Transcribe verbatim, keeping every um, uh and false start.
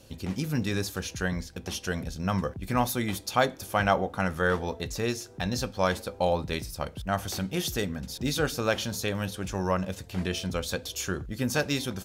You can even do this for strings if the string is a number. You can also use type to find out what kind of variable it is, and this applies to all data types. Now for some if statements, these are selection statements which will run if the conditions are set to true. You can set these with the